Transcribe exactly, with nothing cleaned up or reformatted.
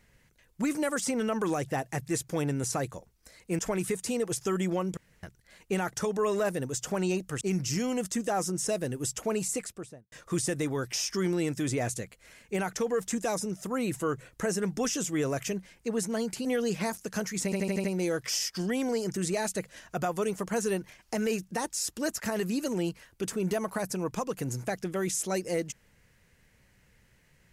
We've never seen a number like that at this point in the cycle. In twenty fifteen, it was thirty-one percent. In October eleventh, it was twenty-eight percent. In June of two thousand seven, it was twenty-six percent who said they were extremely enthusiastic. In October of two thousand three, for President Bush's reelection, it was nineteen, nearly half the country saying they are extremely enthusiastic about voting for president, and they that splits kind of evenly between Democrats and Republicans. In fact, a very slight edge.